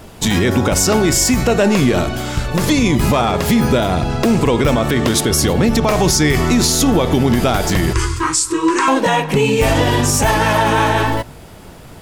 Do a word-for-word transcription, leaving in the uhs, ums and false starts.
De Educação e Cidadania. Viva a Vida! Um programa feito especialmente para você e sua comunidade. Pastoral da Criança.